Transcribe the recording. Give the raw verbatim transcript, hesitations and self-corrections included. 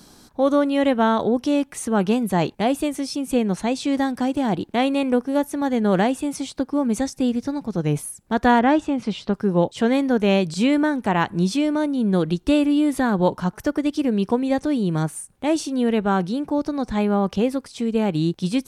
報道によれば オーケーエックス は現在ライセンス申請の最終段階であり、来年ろくがつまでのライセンス取得を目指しているとのことです。またライセンス取得後、初年度でじゅうまんからにじゅうまんにんのリテールユーザーを獲得できる見込みだといいます。ライ氏によれば銀行との対話は継続中であり、技術